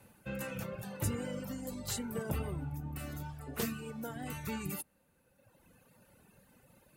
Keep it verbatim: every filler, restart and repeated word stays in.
Didn't you know we might be